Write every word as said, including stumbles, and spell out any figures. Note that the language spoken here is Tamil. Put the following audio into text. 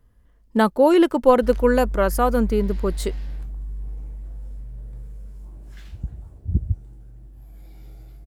நான் கோயிலுக்கு போறதுக்குள்ள பிரசாதம் தீர்ந்து போச்சு.